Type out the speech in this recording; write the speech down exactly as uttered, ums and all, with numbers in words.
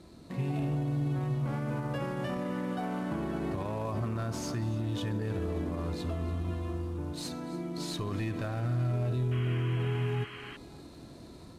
Torna-se generosos, solidários.